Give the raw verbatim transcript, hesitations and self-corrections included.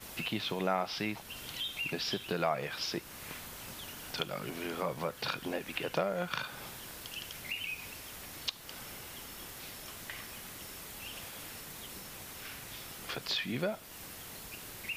cliquez sur lancer le site de l'A R C. Cela ouvrira votre navigateur. Faites suivant.